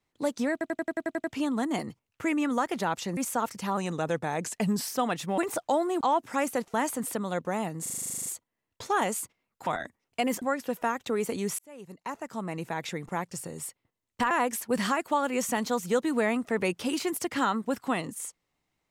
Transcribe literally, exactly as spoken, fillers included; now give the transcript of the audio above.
Like European linen, premium luggage options, soft Italian leather bags, and so much more. Quince only, all priced at less than similar brands. Plus, core, and it works with factories that use safe and ethical manufacturing practices. Bags with high-quality essentials you'll be wearing for vacations to come with Quince.